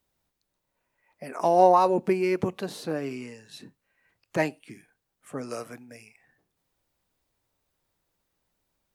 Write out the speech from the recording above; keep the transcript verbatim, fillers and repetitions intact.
And all I will be able to say is, thank you for loving me.